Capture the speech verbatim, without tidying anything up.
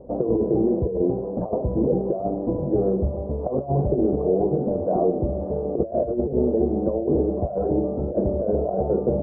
So within your day, how to adjust your, I would almost say your goals and your values, so that everything that you know is a priority can be set aside for